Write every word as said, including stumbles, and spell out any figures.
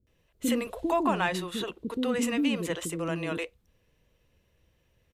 se niin kuin kokonaisuus, kun tuli sinne viimeiselle sivulle, niin oli